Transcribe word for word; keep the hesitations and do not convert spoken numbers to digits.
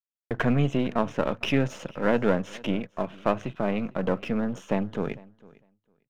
The committee also accused Radwanski of falsifying a document sent to it.